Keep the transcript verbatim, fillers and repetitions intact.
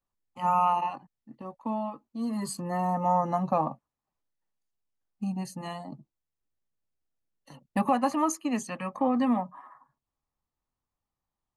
いやー、旅行いいですね。もうなんか、いいですね。旅行私も好きですよ。旅行でも、